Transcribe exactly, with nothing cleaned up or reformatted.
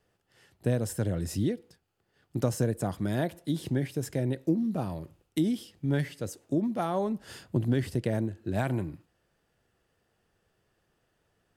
der das realisiert und dass er jetzt auch merkt, ich möchte das gerne umbauen. Ich möchte das umbauen und möchte gerne lernen.